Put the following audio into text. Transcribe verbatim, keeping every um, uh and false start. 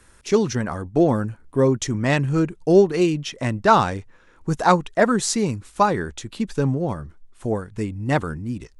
Children are born, grow to manhood, old age, and die without ever seeing fire to keep them warm, for they never need it.